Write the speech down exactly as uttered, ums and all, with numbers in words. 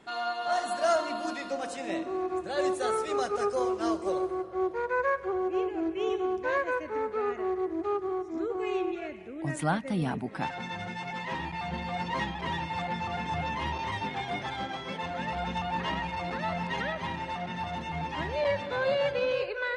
Aj zdravi budi domaćine, zdravica svima tako naokolo. Vino piju dvadeset drugara, sluga im je Dunav. Od Zlata jabuka.